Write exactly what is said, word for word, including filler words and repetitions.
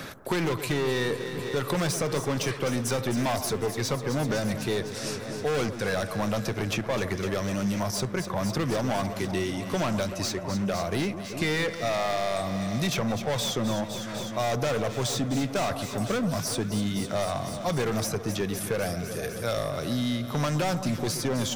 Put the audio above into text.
quello che, per come è stato concettualizzato il mazzo, perché sappiamo bene che oltre al comandante principale che troviamo in ogni mazzo pre-con, troviamo anche dei comandanti secondari che uh, diciamo possono uh, dare la possibilità a chi compra il mazzo di uh, avere una strategia differente. Uh, I comandanti in questione